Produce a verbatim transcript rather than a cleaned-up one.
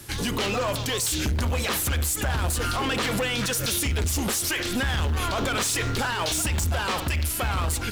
You gon' love this, the way I flip styles. I'll make it rain just to see the truth stripped now. I got a shit pal, six style, thick files.